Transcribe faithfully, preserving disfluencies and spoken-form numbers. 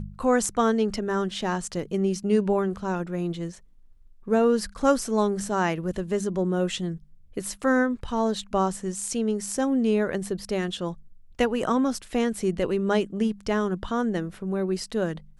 corresponding to Mount Shasta in these newborn cloud ranges, rose close alongside with a visible motion, its firm, polished bosses seeming so near and substantial that we almost fancied that we might leap down upon them from where we stood